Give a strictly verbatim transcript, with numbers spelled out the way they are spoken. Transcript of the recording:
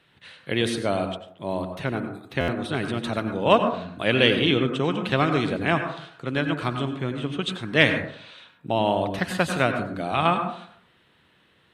엘리어스가 어, 태어난 태어난 곳은 아니지만 자란 곳, 뭐 엘에이 이런 쪽은 좀 개방적이잖아요. 그런 데는 좀 감정 표현이 좀 솔직한데, 뭐 텍사스라든가